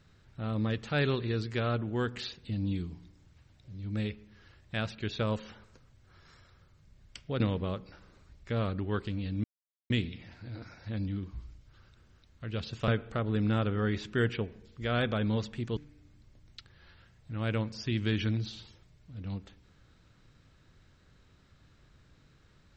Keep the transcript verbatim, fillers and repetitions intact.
Uh, my title is God Works in You. And you may ask yourself, what do I know about God working in me? Uh, and you are justified. Probably am not a very spiritual guy by most people. You know, I don't see visions. I don't